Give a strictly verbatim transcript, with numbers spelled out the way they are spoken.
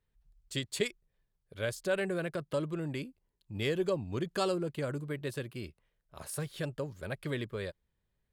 ఛీఛీ! Restaurant వెనక తలుపు నుండి నేరుగా మురిక్కాలువలోకి అడుగు పెట్టేసరికి అసహ్యంతో వెనక్కి వెళ్లిపోయా.